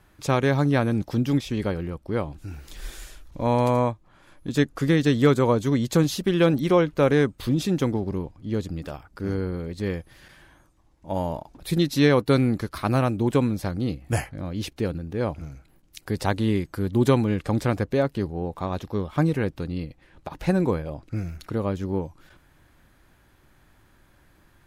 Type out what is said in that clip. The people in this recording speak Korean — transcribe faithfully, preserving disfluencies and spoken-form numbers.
검찰에 항의하는 군중 시위가 열렸고요. 음. 어, 이제 그게 이제 이어져가지고 이천십일 년 일월 달에 분신 전국으로 이어집니다. 그 이제 어 튀니지의 어떤 그 가난한 노점상이 네. 어, 이십 대였는데요. 음. 그 자기 그 노점을 경찰한테 빼앗기고 가가지고 항의를 했더니 막 패는 거예요. 음. 그래가지고